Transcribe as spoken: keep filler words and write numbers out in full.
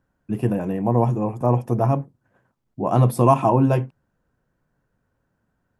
لكده يعني مره واحده رحت رحت دهب. وانا بصراحه اقول لك